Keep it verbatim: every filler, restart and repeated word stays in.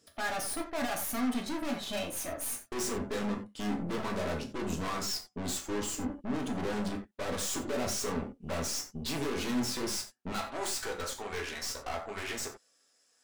para a superação de divergências. Esse é um tema que demandará de todos nós um esforço muito grande para a superação das divergências na busca das convergências. A convergência